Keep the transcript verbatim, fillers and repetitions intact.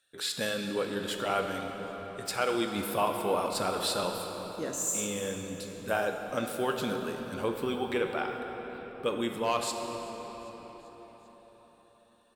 extend what you're describing, it's how do we be thoughtful outside of self? Yes. And that, unfortunately, and hopefully we'll get it back, but we've lost